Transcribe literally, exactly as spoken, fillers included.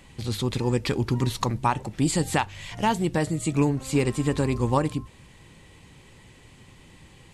Za sutra uveče u Čuburskom parku pisaca razni pesnici, glumci, recitatori govoriti